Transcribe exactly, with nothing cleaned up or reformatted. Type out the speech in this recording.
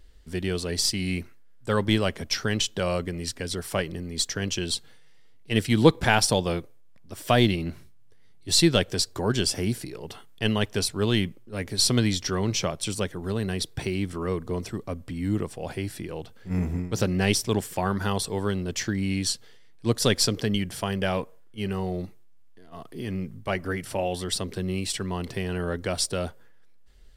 videos I see, there will be like a trench dug and these guys are fighting in these trenches. And if you look past all the, the fighting, you see like this gorgeous hayfield and like this really, like some of these drone shots, there's like a really nice paved road going through a beautiful hayfield mm-hmm. with a nice little farmhouse over in the trees. It looks like something you'd find out, you know, uh, in by Great Falls or something in eastern Montana or Augusta.